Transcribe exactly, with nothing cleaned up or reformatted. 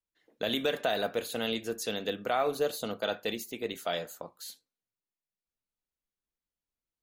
La libertà e la personalizzazione del browser sono caratteristiche di Firefox.